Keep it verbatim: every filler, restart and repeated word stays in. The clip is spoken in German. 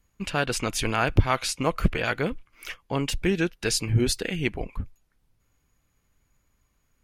Teil des Nationalparks Nockberge und bildet dessen höchste Erhebung.